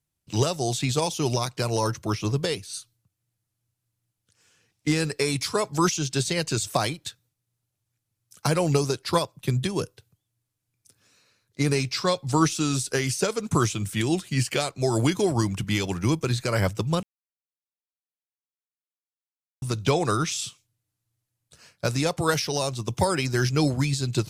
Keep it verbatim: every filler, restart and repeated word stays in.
levels, he's also locked down a large portion of the base. In a Trump versus DeSantis fight, I don't know that Trump can do it. In a Trump versus a seven-person field, he's got more wiggle room to be able to do it, but he's got to have the money. The donors at the upper echelons of the party, there's no reason to